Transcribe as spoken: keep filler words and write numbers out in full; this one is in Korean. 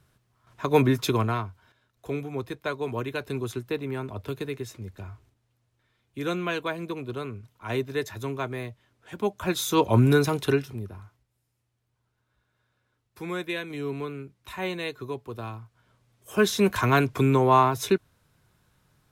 학원 밀치거나 공부 못했다고 머리 같은 곳을 때리면 어떻게 되겠습니까? 이런 말과 행동들은 아이들의 자존감에 회복할 수 없는 상처를 줍니다. 부모에 대한 미움은 타인의 그것보다 훨씬 강한 분노와 슬픔,